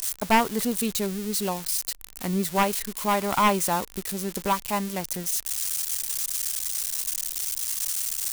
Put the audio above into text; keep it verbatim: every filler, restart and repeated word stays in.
about little Vito who was lost, and his wife who cried her eyes out because of the Black Hand letters.